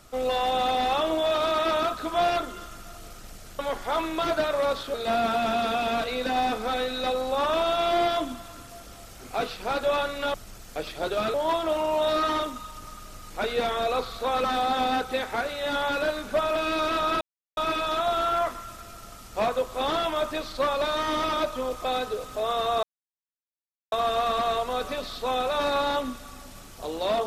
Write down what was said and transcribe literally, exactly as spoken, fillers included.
الله أكبر محمد رسول لا إله إلا الله أشهد أن أشهد أن رسول الله حي على الصلاة حي على الفلاح قد قامت الصلاة قد قامت الصلاة الله